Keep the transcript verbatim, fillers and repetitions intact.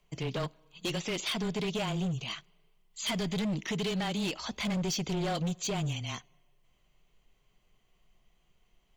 들도 이것을 사도들에게 알리니라. 사도들은 그들의 말이 허탄한 듯이 들려 믿지 아니하나